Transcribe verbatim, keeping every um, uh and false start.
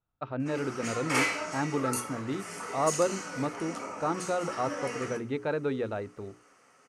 ಹನ್ನೆರಡು ಜನರನ್ನು ಆಂಬ್ಯುಲೆನ್ಸ್ನಲ್ಲಿ ಆಬರ್ನ್ ಮತ್ತು ಕಾನ್ಕಾರ್ಡ್ ಆಸ್ಪತ್ರೆಗಳಿಗೆ ಕರೆದೊಯ್ಯಲಾಯಿತು.